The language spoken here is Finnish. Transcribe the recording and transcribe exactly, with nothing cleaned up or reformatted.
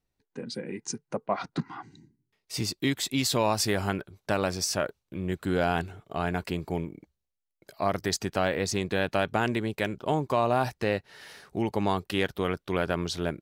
se itse tapahtuma. Siis yksi iso asiahan tällaisessa nykyään ainakin, kun artisti tai esiintyjä tai bändi, mikä nyt onkaan lähtee ulkomaan kiertueelle, tulee tämmöiselle